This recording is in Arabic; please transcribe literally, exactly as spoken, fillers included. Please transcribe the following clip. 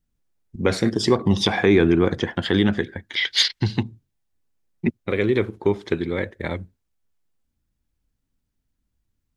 بس انت سيبك من الصحية دلوقتي، احنا خلينا في الأكل. خلينا في الكفتة دلوقتي يا عم.